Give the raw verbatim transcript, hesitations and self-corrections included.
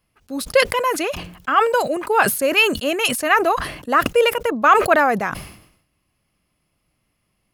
ᱯᱩᱥᱴᱟᱹᱜ ᱠᱟᱱᱟ ᱡᱮ ᱟᱢ ᱫᱚ ᱩᱱᱠᱩᱣᱟᱜ ᱥᱮᱨᱮᱧ ᱮᱱᱮᱪ ᱥᱮᱬᱟ ᱫᱚ ᱞᱟᱹᱠᱛᱤ ᱞᱮᱠᱟᱛᱮ ᱵᱟᱢ ᱠᱚᱨᱟᱣ ᱮᱫᱟ ᱾